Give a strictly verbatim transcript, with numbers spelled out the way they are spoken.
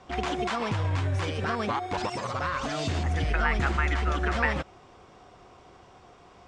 Keep it, keep it going, keep it going. I feel like I might have felt the best.